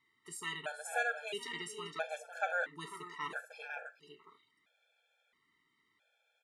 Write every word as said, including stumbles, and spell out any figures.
decided on the center page, I just wanted to cover it with the paper. paper.